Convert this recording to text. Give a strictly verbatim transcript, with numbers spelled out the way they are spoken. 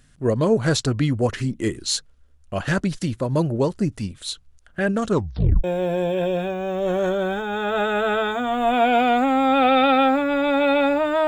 Rameau has to be what he is, a happy thief among wealthy thieves, and not a...